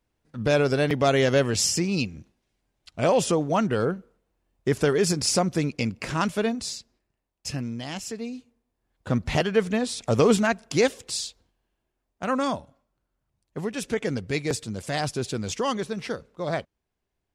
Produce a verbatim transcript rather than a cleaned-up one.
better than anybody I've ever seen. I also wonder if there isn't something in confidence, tenacity, competitiveness. Are those not gifts? I don't know. If we're just picking the biggest and the fastest and the strongest, then sure, go ahead.